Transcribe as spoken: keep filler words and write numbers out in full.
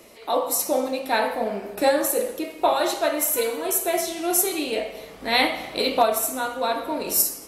ao se comunicar com câncer, porque pode parecer uma espécie de grosseria, né? Ele pode se magoar com isso.